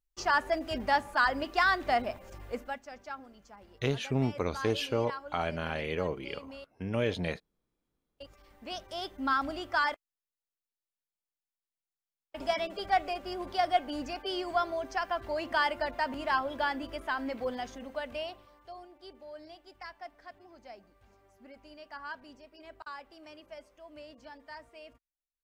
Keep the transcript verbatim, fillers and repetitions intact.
शासन के दस साल में क्या अंतर है, इस पर चर्चा होनी चाहिए। Es un proceso anaerobio, no es necesario। वे एक मामूली कार्य गारंटी कर देती हूँ कि अगर बीजेपी युवा मोर्चा का कोई कार्यकर्ता भी राहुल गांधी के सामने बोलना शुरू कर दे तो उनकी बोलने की ताकत खत्म हो जाएगी। स्मृति ने कहा, बीजेपी ने पार्टी मैनिफेस्टो में जनता से